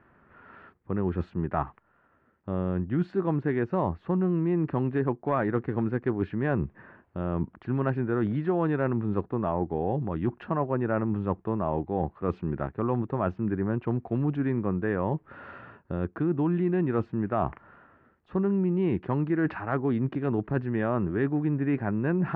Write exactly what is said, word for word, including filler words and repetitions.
보내오셨습니다. 어, 뉴스 검색에서 손흥민 경제효과 이렇게 검색해 보시면 어, 질문하신 대로 이조 원이라는 분석도 나오고 뭐 육천억 원이라는 분석도 나오고 그렇습니다. 결론부터 말씀드리면 좀 고무줄인 건데요. 어, 그 논리는 이렇습니다. 손흥민이 경기를 잘하고 인기가 높아지면 외국인들이 갖는